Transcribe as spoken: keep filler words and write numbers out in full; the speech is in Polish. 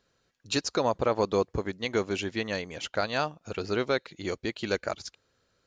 Dziecko ma prawo do odpowiedniego wyżywienia i mieszkania, rozrywek i opieki lekarskiej